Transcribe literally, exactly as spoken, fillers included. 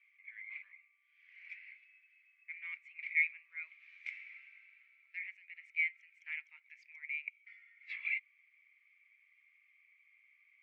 Perry Monroe. I'm not seeing a Perry Monroe. There hasn't been a scan since nine o'clock this morning. Sweet.